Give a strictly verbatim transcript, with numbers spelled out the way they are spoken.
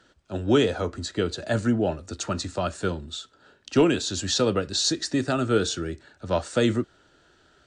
and we're hoping to go to every one of the twenty-five films. Join us as we celebrate the sixtieth anniversary of our favourite